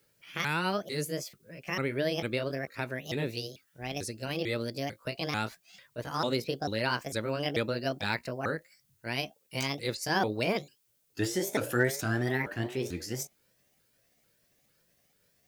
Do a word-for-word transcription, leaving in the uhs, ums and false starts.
How is this economy really going to be able to recover in a V, right? Is it going to be able to do it quick enough with all these people laid off? Is everyone going to be able to go back to work, right? And if so, when? This is the first time in our country's existence